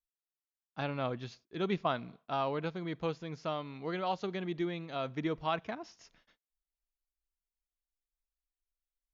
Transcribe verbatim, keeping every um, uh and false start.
I don't know, just it'll be fun. Uh, we're definitely gonna be posting some. We're gonna also gonna be doing uh, video podcasts.